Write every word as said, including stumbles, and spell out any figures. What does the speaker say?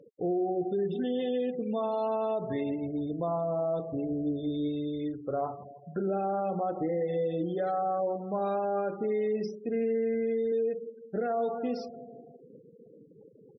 Opizlit ma bimati fra blamate yaumati stri raukis